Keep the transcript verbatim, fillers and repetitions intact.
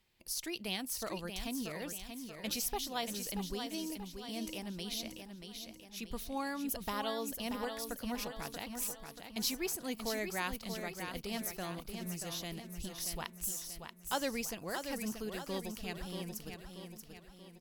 street dance for over ten years, and she specializes in waving and animation. She performs, battles, and works for commercial projects, and she recently choreographed and directed a dance film for the musician Pink Sweats. Other recent work has included global campaigns with